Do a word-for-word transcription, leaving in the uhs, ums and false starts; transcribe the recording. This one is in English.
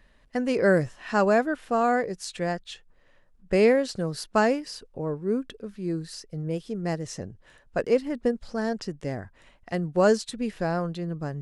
And the earth, however far it stretch, bears no spice or root of use in making medicine, but it had been planted there, and was to be found in abundance.